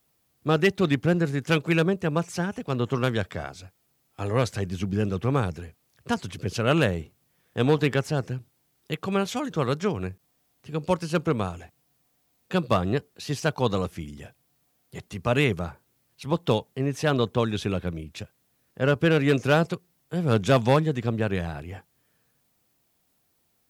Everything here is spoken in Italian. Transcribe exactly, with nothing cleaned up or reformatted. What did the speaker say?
Mi ha detto di prenderti tranquillamente a mazzate quando tornavi a casa. Allora stai disubbidendo a tua madre. Tanto ci penserà lei. È molto incazzata? E come al solito ha ragione. Ti comporti sempre male. Campagna si staccò dalla figlia. E ti pareva? Sbottò iniziando a togliersi la camicia. Era appena rientrato e aveva già voglia di cambiare aria.